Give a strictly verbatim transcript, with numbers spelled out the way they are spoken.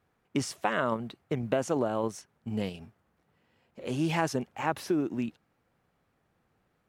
is found in Bezalel's name. He has an absolutely